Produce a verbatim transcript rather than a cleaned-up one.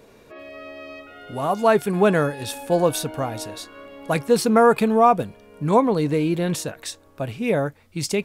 Wildlife in winter is full of surprises. Like this American robin. Normally they eat insects, but here he's taking